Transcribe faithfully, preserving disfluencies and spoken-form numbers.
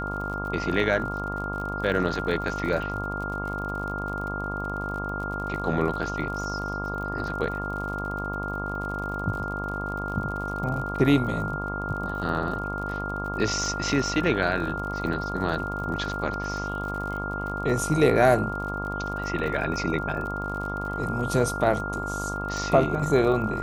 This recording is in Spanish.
es ilegal, pero no se puede castigar. ¿Que cómo lo castigas? No se puede. Es un crimen. Ajá. Es, sí, es ilegal, si no estoy mal, en muchas partes. Es ilegal. Es ilegal, es ilegal. En muchas partes. Sí. ¿Partes de dónde?